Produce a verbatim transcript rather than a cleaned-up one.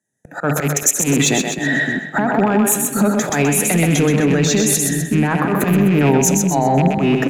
Perfect solution. Prep once, cook twice, and enjoy delicious macro-friendly meals all week